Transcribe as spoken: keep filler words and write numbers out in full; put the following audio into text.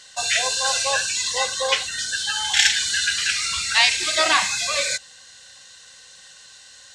Naik motor lah.